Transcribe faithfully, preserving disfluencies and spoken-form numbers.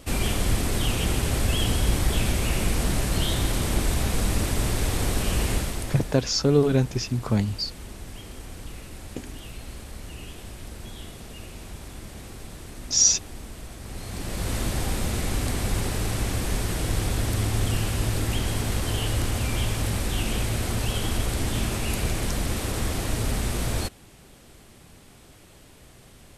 Gastar solo durante cinco años. Sí.